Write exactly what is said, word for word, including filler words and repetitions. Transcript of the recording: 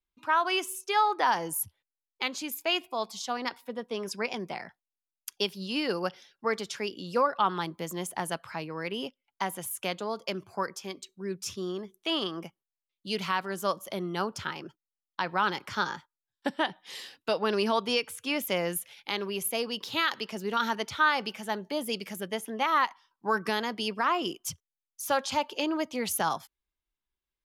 probably still does. And she's faithful to showing up for the things written there. If you were to treat your online business as a priority, as a scheduled, important, routine thing, you'd have results in no time. Ironic, huh? But when we hold the excuses and we say we can't because we don't have the time, because I'm busy, because of this and that, we're gonna be right. So check in with yourself.